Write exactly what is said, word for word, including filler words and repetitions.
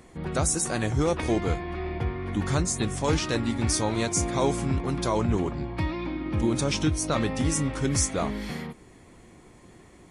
Das ist eine Hörprobe. Du kannst den vollständigen Song jetzt kaufen und downloaden. Du unterstützt damit diesen Künstler.